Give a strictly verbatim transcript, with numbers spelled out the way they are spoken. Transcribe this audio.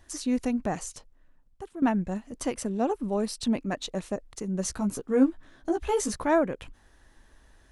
as you think best. But remember, it takes a lot of voice to make much effect in this concert room, and the place is crowded.